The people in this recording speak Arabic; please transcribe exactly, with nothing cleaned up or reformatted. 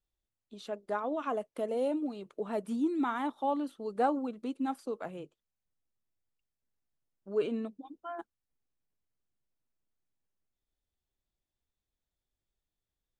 يشجعوه على الكلام ويبقوا هاديين معاه خالص، وجو البيت نفسه يبقى هادي. وان هما